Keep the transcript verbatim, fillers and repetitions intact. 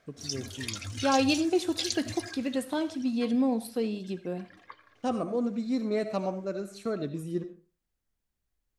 Ya yirmi beş otuz da çok gibi de sanki bir yirmi olsa iyi gibi. Tamam, onu bir yirmiye tamamlarız. Şöyle biz yirmi